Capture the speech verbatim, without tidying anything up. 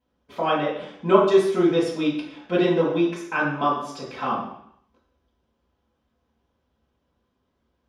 Find it not just through this week, but in the weeks and months to come.